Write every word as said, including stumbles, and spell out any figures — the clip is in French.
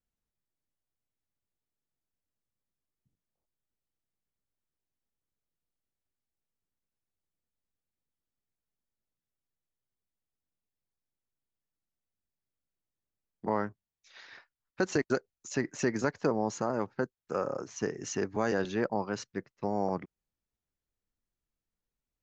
Ouais. En fait, c'est exa- c'est c'est exactement ça. Et en fait, euh, c'est c'est voyager en respectant